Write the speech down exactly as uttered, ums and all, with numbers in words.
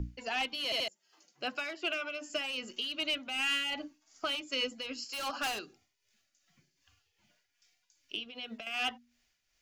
ideas. The first one I'm going to say is, even in bad places, there's still hope. Even in bad